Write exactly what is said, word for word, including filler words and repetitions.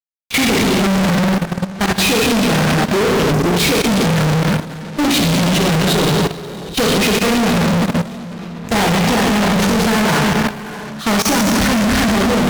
这个地方呢，把确定的留给不确定的呢，为什么要这样做？这不是疯了吗？在这样出发了，好像他们看到路。